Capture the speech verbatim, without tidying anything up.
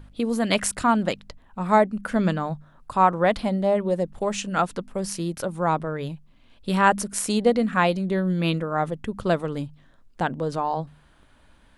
He was an ex-convict, a hardened criminal, caught red-handed with a portion of the proceeds of robbery. He had succeeded in hiding the remainder of it too cleverly. That was all.